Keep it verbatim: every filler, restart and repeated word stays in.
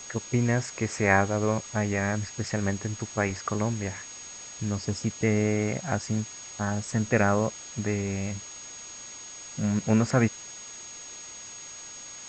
¿Qué opinas que se ha dado allá, especialmente en tu país, Colombia? No sé si te has, in- has enterado de un- unos